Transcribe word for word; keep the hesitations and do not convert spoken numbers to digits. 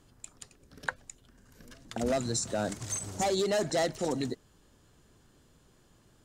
I love this gun. Hey, you know Deadpool did